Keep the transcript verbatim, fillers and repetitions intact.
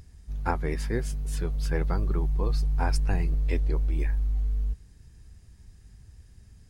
A veces se observan grupos hasta en Etiopía.